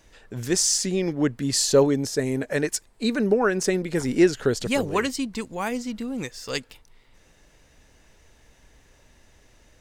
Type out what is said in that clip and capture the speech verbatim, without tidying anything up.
This scene would be so insane, and it's even more insane because he is Christopher Yeah, Lee. What does he do? Why is he doing this? Like,